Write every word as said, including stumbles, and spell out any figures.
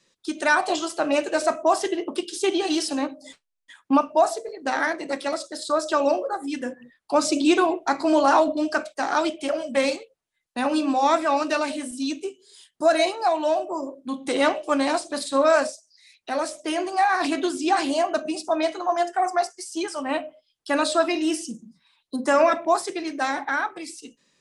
que trata justamente dessa possibilidade. O que, que seria isso, né? Uma possibilidade daquelas pessoas que, ao longo da vida, conseguiram acumular algum capital e ter um bem, né, um imóvel onde ela reside, porém, ao longo do tempo, né, as pessoas elas tendem a reduzir a renda, principalmente no momento que elas mais precisam, né, que é na sua velhice. Então, a possibilidade abre-se